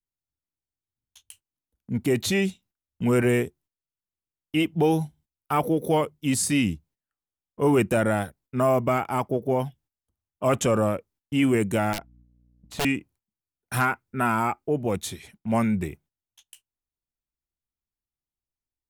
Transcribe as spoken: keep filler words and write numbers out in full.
Nkechi nwere ikpo akwụkwọ isii o wetara n'ọba akwụkwọ ọ chọrọ iweghachi ha n'ụbọchị Mọnde.